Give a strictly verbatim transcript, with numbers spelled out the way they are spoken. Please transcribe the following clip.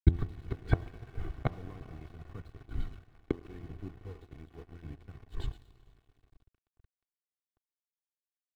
Being a good person is what really counts.